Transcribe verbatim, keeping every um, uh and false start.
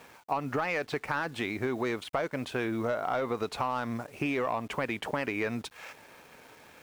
Andrea Takagi, who we've spoken to uh, over the time here on twenty twenty, and